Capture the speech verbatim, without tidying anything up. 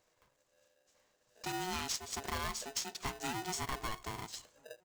Ты меня еще собралась учить, как деньги зарабатывать?